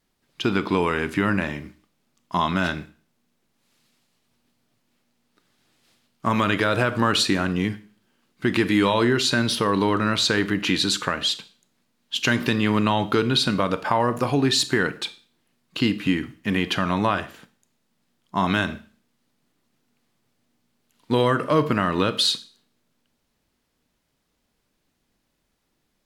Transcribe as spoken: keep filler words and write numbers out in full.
to the glory of your name. Amen. Almighty God, have mercy on you, forgive you all your sins through our Lord and our Savior, Jesus Christ. Strengthen you in all goodness, and by the power of the Holy Spirit, keep you in eternal life. Amen. Lord, open our lips,